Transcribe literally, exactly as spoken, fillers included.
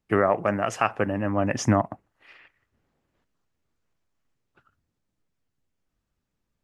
figure out when that's happening and when it's not.